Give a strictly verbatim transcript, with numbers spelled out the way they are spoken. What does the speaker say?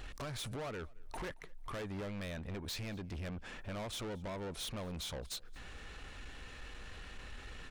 "Glass of water, quick!" cried the young man, and it was handed to him, and also a bottle of smelling salts.